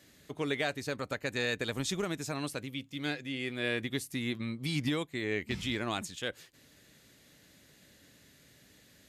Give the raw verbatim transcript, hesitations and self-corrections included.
collegati, sempre attaccati ai telefoni, sicuramente saranno stati vittime di, di questi video che, che girano, anzi c'è